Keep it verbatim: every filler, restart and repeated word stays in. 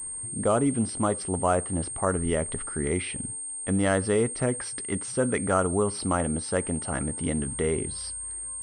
God even smites Leviathan as part of the act of creation. In the Isaiah text, it's said that God will smite him a second time at the end of days.